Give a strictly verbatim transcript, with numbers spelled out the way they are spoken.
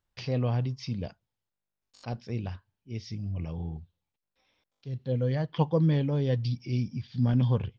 tlhelwa ha ditshila ka tsela e seng molaong. Ketelo ya tlhokomelo ya D A e fumane hore